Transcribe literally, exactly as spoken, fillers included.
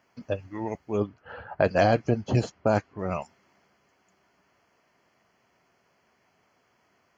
and grew up with an Adventist background.